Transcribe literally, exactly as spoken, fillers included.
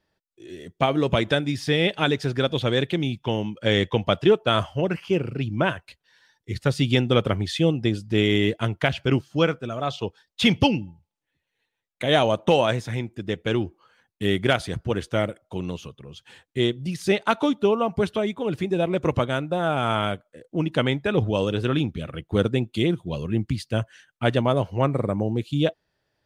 Eh, Pablo Paitán dice, Alex, es grato saber que mi com, eh, compatriota Jorge Rimac está siguiendo la transmisión desde Ancash, Perú. Fuerte el abrazo. ¡Chimpum! Callao a toda esa gente de Perú. Eh, gracias por estar con nosotros. Eh, dice, a Coito lo han puesto ahí con el fin de darle propaganda únicamente a los jugadores del Olimpia. Recuerden que el jugador olimpista ha llamado a Juan Ramón Mejía